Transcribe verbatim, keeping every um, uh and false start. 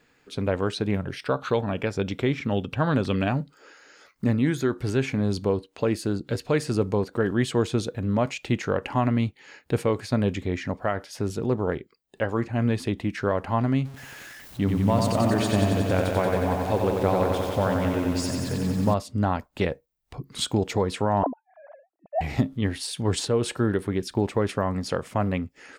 and diversity under structural and I guess educational determinism now, and use their position as both places as places of both great resources and much teacher autonomy to focus on educational practices that liberate. Every time they say teacher autonomy, you, you must, must understand that that's why they want public dollars pouring into these things, and you must not get school choice wrong. You're, we're so screwed if we get school choice wrong and start funding